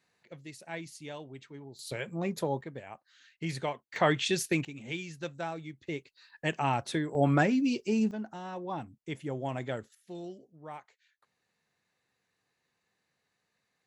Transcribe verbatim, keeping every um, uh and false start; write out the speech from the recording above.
of this A C L, which we will certainly talk about, he's got coaches thinking he's the value pick at R two or maybe even R one if you want to go full ruck.